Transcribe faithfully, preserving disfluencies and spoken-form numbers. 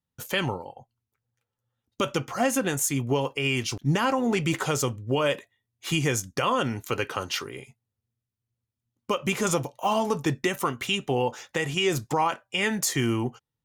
ephemeral. But the presidency will age not only because of what he has done for the country, but because of all of the different people that he has brought into